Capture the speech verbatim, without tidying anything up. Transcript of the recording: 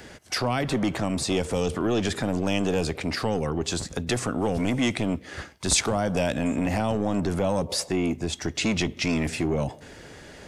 tried to become C F Os, but really just kind of landed as a controller, which is a different role. Maybe you can describe that and, and how one develops the, the strategic gene, if you will.